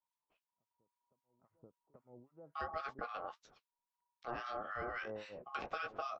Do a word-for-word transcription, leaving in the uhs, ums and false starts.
أحسن. طب موجودة في